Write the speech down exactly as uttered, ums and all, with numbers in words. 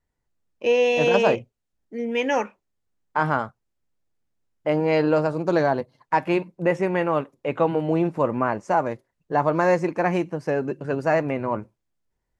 ¿Estás Eh, ahí? el menor. Ajá, en el- los asuntos legales. Aquí decir menor es como muy informal, ¿sabes? La forma de decir carajito se, se usa de menor.